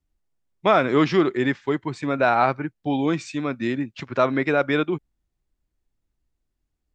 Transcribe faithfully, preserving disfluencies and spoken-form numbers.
Mano, eu juro, ele foi por cima da árvore, pulou em cima dele, tipo, tava meio que na beira do